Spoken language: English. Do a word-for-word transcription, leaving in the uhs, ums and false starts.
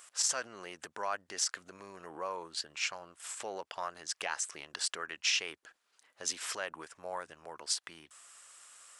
Suddenly the broad disk of the moon arose and shone full upon his ghastly and distorted shape, as he fled with more than mortal speed.